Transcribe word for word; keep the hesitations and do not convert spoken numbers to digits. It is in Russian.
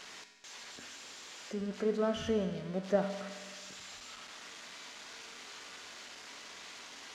Ты не предложение, мудак.